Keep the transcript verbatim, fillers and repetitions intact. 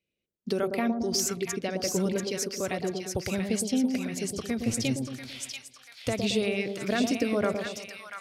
do roka, plus si vždycky dáme takú hodnotiacu poradu po Campfeste, mesiac po Campfeste. Takže v rámci toho roka